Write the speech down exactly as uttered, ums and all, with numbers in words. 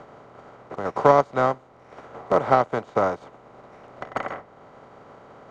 Going across now, about half inch size.